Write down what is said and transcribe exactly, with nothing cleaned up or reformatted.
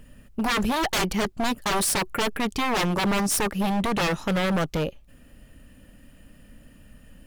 গভীৰ আধ্যাত্মিক আৰু চক্ৰাকৃতিৰ ৰংগমঞ্চক হিন্দু দৰ্শনৰ মতে